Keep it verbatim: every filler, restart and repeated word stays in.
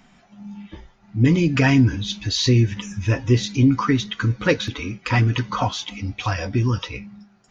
Many gamers perceived that this increased complexity came at a cost in playability.